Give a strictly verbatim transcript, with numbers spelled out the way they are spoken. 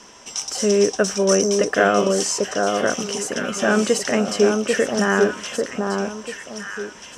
to avoid the girls from kissing me. So I'm just going to trip now.